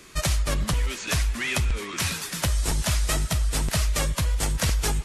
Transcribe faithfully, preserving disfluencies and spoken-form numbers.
Music reload.